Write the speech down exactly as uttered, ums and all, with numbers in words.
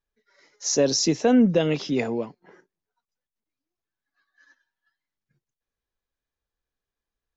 Sers-it anda i k-yehwa.